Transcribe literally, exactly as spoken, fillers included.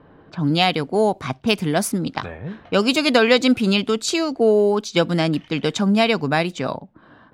정리하려고 밭에 들렀습니다. 네. 여기저기 널려진 비닐도 치우고 지저분한 잎들도 정리하려고 말이죠.